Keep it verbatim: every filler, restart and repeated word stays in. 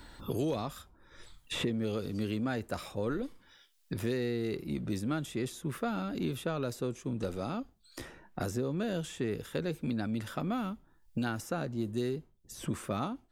רוח שמרימה את החול, ובזמן שיש סופה אי אפשר לעשות שום דבר. אז זה אומר שחלק מן המלחמה נעשה על ידי סופה,